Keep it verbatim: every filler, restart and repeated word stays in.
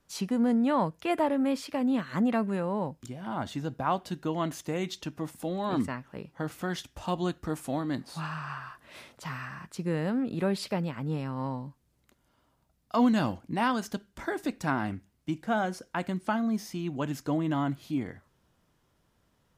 지금은요, 깨달음의 시간이 아니라고요. Yeah, she's about to go on stage to perform. Exactly. Her first public performance. 와, 자, 지금 이럴 시간이 아니에요. Oh no, now is the perfect time because I can finally see what is going on here.